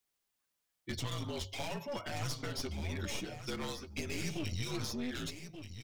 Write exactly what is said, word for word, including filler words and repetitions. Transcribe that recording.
It's one of the most powerful aspects of leadership that will enable you as leaders